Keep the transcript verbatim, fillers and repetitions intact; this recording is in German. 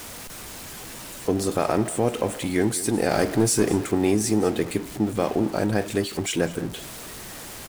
Unsere Antwort auf die jüngsten Ereignisse in Tunesien und Ägypten war uneinheitlich und schleppend.